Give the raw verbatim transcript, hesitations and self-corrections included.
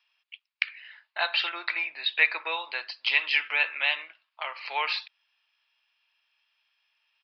Absolutely despicable that gingerbread men are forced